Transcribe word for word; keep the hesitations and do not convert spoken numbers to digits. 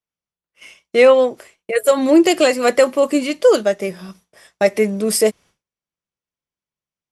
Eu, eu sou muito eclética, vai ter um pouquinho de tudo, vai ter, vai ter do ser,